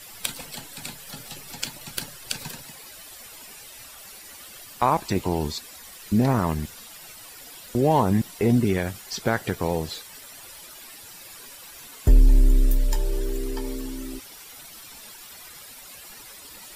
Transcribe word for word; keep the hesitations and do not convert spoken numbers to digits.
Opticals. Noun. one. India, spectacles.